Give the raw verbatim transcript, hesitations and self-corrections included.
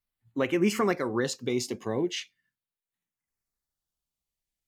like, at least from like a risk-based approach,